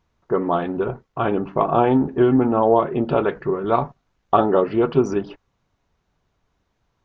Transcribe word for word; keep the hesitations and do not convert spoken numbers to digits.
Gemeinde, einem Verein Ilmenauer Intellektueller, engagierte sich.